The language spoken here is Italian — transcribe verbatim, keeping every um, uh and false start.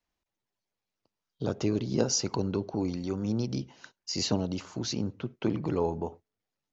La teoria secondo cui gli ominidi si sono diffusi in tutto il globo.